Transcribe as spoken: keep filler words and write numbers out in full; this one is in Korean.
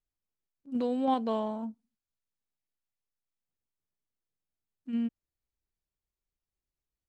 너무하다. 음,